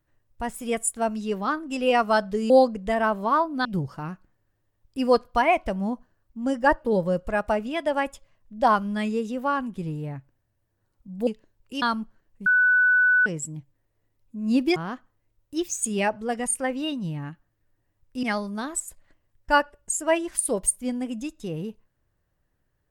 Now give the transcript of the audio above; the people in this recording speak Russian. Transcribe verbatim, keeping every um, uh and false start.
Посредством Евангелия воды Бог даровал нам Духа. И вот поэтому мы готовы проповедовать данное Евангелие. Бог и нам жизнь, небеса и все благословения. И имел нас, как своих собственных детей,